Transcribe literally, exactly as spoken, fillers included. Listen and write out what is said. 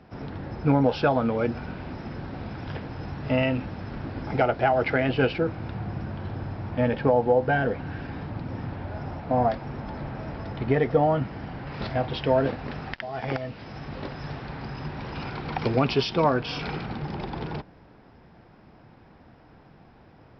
normal solenoid, and I got a power transistor and a twelve volt battery. Alright, to get it going, I have to start it by hand. But once it starts,